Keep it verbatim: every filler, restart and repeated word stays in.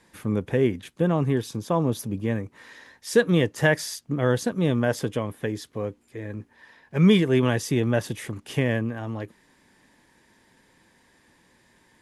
from the page, been on here since almost the beginning, sent me a text or sent me a message on Facebook. And immediately when I see a message from Ken, I'm like,